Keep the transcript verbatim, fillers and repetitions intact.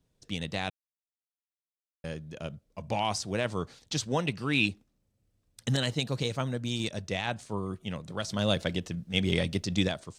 being a dad, a, a, a boss, whatever, just one degree. And then I think, okay, if I'm going to be a dad for, you know, the rest of my life, I get to, maybe I get to do that for